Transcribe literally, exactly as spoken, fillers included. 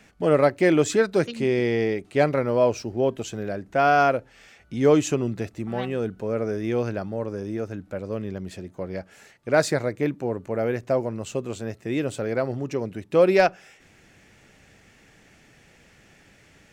Bueno, Raquel, lo cierto es sí. que, que han renovado sus votos en el altar y hoy son un testimonio Amén. Del poder de Dios, del amor de Dios, del perdón y la misericordia. Gracias, Raquel, por, por haber estado con nosotros en este día. Nos alegramos mucho con tu historia.